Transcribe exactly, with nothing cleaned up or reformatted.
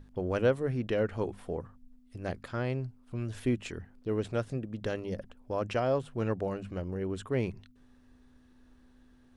But whatever he dared hope for, in that kind from the future, there was nothing to be done yet, while Giles Winterbourne's memory was green.